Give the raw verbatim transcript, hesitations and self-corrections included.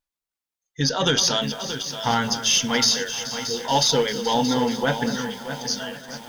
His other son, Hans Schmeisser, was also a well-known weaponry designer.